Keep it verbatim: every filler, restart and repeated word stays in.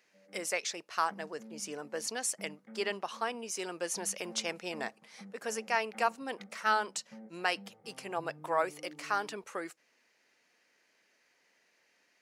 is actually partner with New Zealand Business and get in behind New Zealand Business and champion it. Because again, government can't make economic growth, it can't improve